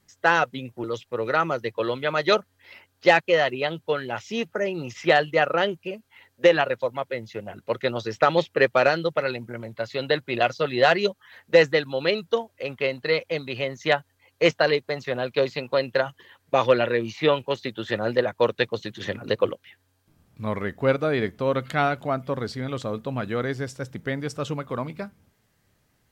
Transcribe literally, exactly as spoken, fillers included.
está vinculado a los programas de Colombia Mayor, ya quedarían con la cifra inicial de arranque de la reforma pensional, porque nos estamos preparando para la implementación del pilar solidario desde el momento en que entre en vigencia esta ley pensional que hoy se encuentra bajo la revisión constitucional de la Corte Constitucional de Colombia. ¿Nos recuerda, director, cada cuánto reciben los adultos mayores este estipendio, esta suma económica?